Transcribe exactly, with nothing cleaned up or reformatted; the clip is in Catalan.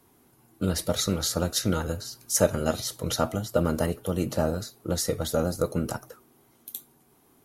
Les persones seleccionades seran les responsables de mantenir actualitzades les seves dades de contacte.